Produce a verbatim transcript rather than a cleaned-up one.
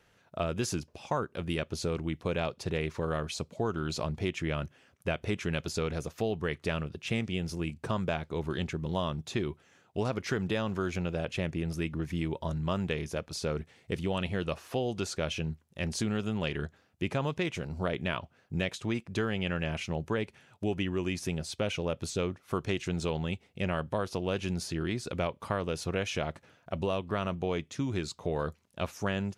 Uh, this is part of the episode we put out today for our supporters on Patreon. That Patreon episode has a full breakdown of the Champions League comeback over Inter Milan, too. We'll have a trimmed-down version of that Champions League review on Monday's episode. If you want to hear the full discussion, and sooner than later, become a patron right now. Next week, during international break, we'll be releasing a special episode for patrons only in our Barca Legends series about Carles Reixach, a Blaugrana boy to his core, a friend